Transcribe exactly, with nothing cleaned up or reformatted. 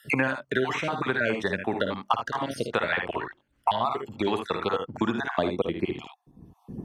ഇന്ന് രോഷാകുലരായ ജനക്കൂട്ടം അക്രമാസക്തരായപ്പോൾ ആറ് ഉദ്യോഗസ്ഥർക്ക് ഗുരുതരമായി പരിക്കേറ്റു.